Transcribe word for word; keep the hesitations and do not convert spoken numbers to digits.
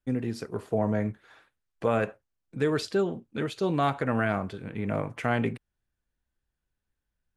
communities that were forming, but they were still they were still knocking around, you know, trying to